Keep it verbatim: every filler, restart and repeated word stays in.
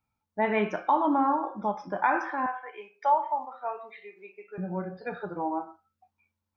Wij weten allemaal dat de uitgaven in tal van begrotingsrubrieken kunnen worden teruggedrongen.